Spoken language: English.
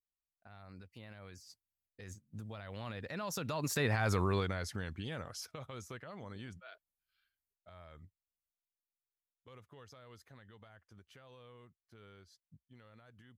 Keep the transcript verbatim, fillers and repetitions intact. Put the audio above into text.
Um, the piano is is what I wanted, and also Dalton State has a really nice grand piano, so I was like, I want to use that. Um, but of course, I always kind of go back to the cello to, you know, and I do